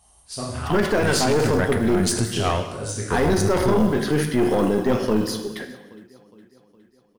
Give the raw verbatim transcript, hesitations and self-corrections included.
Ich möchte eine Reihe von Problemen feststellen. Eines davon betrifft die Rolle der Holzroute.